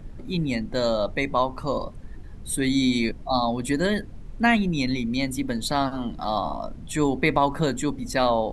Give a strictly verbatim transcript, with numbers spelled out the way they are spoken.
一年的背包客，所以啊、呃我觉得那一年里面基本上啊、呃就背包客就比较